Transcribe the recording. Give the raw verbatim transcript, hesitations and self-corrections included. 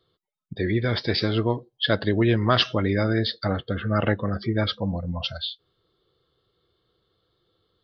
Debido a este sesgo, se atribuyen más cualidades a las personas reconocidas como hermosas.